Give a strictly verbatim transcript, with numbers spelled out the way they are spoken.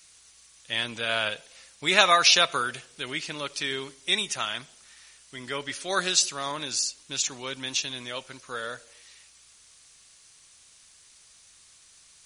And uh, we have our shepherd that we can look to anytime. We can go before his throne, as Mister Wood mentioned in the open prayer.